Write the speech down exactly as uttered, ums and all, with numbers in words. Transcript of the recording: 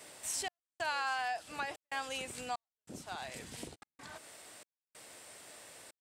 It's just that my family is not the type.